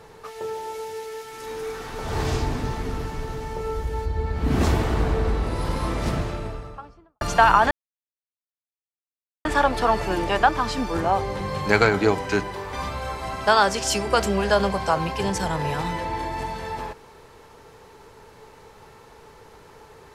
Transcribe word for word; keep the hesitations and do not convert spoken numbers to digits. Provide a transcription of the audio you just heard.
날 아는 사람처럼 구는데 난 당신 몰라. 내가 여기 없듯. 난 아직 지구가 둥글다는 것도 안 믿기는 사람이야.